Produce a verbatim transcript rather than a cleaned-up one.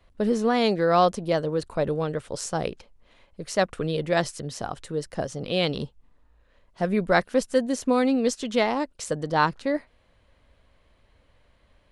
But his languor altogether was quite a wonderful sight, except when he addressed himself to his cousin Annie. "Have you breakfasted this morning, Mister Jack?" said the doctor.